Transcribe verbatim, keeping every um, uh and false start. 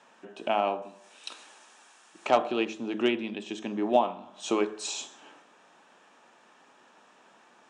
um, calculation of the gradient is just going to be one. So it's